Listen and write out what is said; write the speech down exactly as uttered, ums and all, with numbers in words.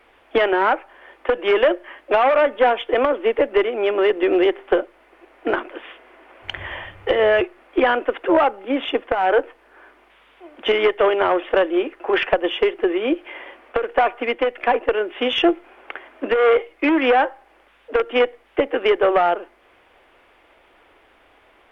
yanar te diyelim gavra jaşt emas zete derin yemle dümlet namaz. Yani tuftu abdi şiftaret që jetoj në Australi, kush ka dëshirë të vi, për këtë aktivitet ka i të rëndësishëm, dhe yrja do t'jetë tetëdhjetë dollar